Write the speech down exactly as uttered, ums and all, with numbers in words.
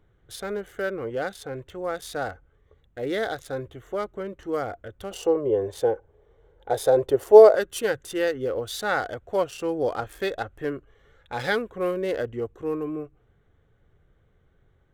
Sane frɛ no Y'Asantewaa a ɛyɛ asantefoɔ akwantuo a ɛtɔ so mmiɛnsa. Asantefoɔ atuateɛ yɛ ɔsa a ɛkɔɔ so wɔ afe apem ahankron ne aduɔkron no mu.